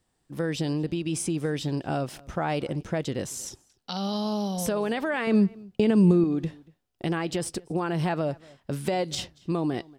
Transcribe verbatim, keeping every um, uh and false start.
version, the B B C version of Pride and Prejudice. Oh. So whenever I'm in a mood and I just want to have a, a veg moment,